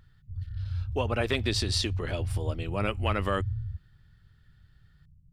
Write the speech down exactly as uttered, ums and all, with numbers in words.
Well, but I think this is super helpful. I mean, one of one of our